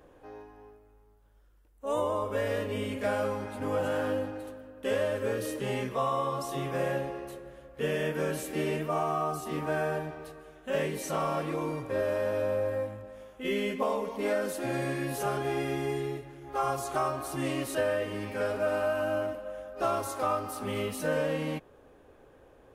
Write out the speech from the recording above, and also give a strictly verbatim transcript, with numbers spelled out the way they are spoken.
Og vel I gaut noe helt, det visst I hva si vet, det visst I hva si vet, hei sa jo her. I Botnias husali, das kann's mi seige vel, das kann's mi seige.